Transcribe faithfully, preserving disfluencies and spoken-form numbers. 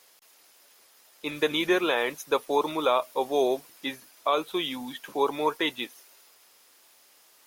In the Netherlands, the formula above is also used for mortgages.